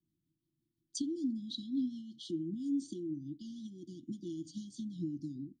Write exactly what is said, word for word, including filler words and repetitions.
請問我想去荃灣兆華街要搭乜嘢車先去到